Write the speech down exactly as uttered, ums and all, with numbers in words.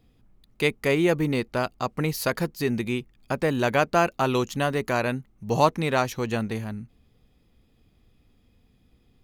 ਕਿ ਕਈ ਅਭਿਨੇਤਾ ਆਪਣੀ ਸਖ਼ਤ ਜ਼ਿੰਦਗੀ ਅਤੇ ਲਗਾਤਾਰ ਆਲੋਚਨਾ ਦੇ ਕਾਰਨ ਬਹੁਤ ਨਿਰਾਸ਼ ਹੋ ਜਾਂਦੇ ਹਨ।